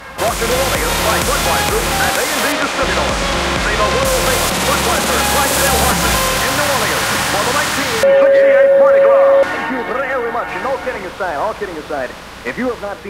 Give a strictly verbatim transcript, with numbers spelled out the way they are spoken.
Procter and Gamble by Budweiser and A and B Distributors. See the world-famous Budweiser Clydesdale horses in New Orleans for the nineteen sixty-eight Mardi Gras. Thank you very much. And no kidding aside, all kidding aside, if you have not seen